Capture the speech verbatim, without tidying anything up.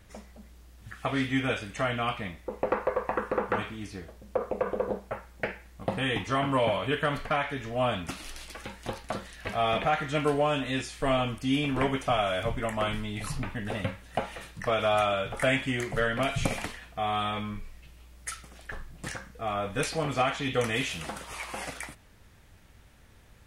How about you do this and try knocking? It might be easier. Okay, drum roll. Here comes package one. Uh, package number one is from Dean Robitaille. I hope you don't mind me using your name. But uh, thank you very much. Um, uh, this one was actually a donation.